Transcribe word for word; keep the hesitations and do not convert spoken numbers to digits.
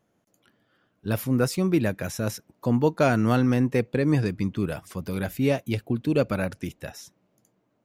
La Fundación Villa-Casas convoca anualmente premios de pintura, fotografía y escultura para artistas.